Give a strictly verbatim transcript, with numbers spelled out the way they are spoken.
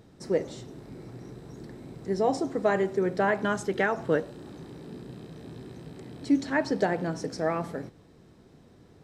switch. It is also provided through a diagnostic output. Two types of diagnostics are offered.